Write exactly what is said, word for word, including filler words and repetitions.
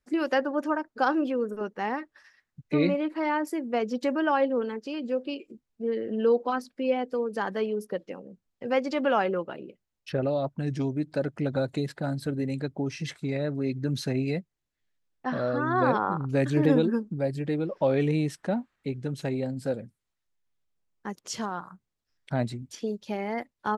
होता है तो वो थोड़ा कम यूज होता है। तो ओके। मेरे ख्याल से वेजिटेबल ऑयल होना चाहिए, जो कि लो कॉस्ट भी है तो ज्यादा यूज करते होंगे, वेजिटेबल ऑयल होगा ये। चलो, आपने जो भी तर्क लगा के इसका आंसर देने का कोशिश किया है वो एकदम सही है। वे, हाँ। वेजिटेबल वेजिटेबल ऑयल ही इसका एकदम सही आंसर है। अच्छा। हाँ जी। ठीक है, अब